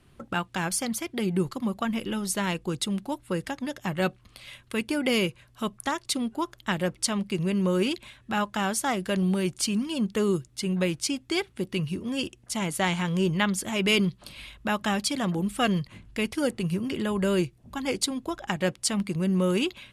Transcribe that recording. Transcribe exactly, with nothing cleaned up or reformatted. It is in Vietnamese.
báo cáo xem xét đầy đủ các mối quan hệ lâu dài của Trung Quốc với các nước Ả Rập. Với tiêu đề Hợp tác Trung Quốc-Ả Rập trong kỷ nguyên mới, báo cáo dài gần mười chín nghìn từ, trình bày chi tiết về tình hữu nghị trải dài hàng nghìn năm giữa hai bên. Báo cáo chia làm bốn phần, kế thừa tình hữu nghị lâu đời, quan hệ Trung Quốc-Ả Rập trong kỷ nguyên mới,